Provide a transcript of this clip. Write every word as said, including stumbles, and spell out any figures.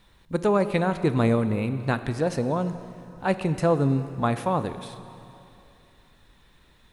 But though I cannot give my own name, not possessing one, I can tell them my Father's.